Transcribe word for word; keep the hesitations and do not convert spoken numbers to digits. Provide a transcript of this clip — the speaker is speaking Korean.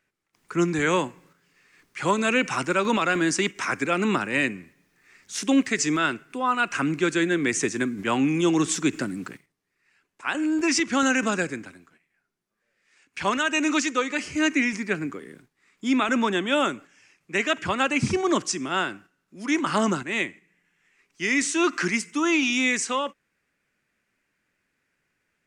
그런데요, 변화를 받으라고 말하면서 이 받으라는 말엔 수동태지만 또 하나 담겨져 있는 메시지는 명령으로 쓰고 있다는 거예요. 반드시 변화를 받아야 된다는 거예요. 변화되는 것이 너희가 해야 될 일들이라는 거예요. 이 말은 뭐냐면, 내가 변화될 힘은 없지만 우리 마음 안에 예수 그리스도에 의해서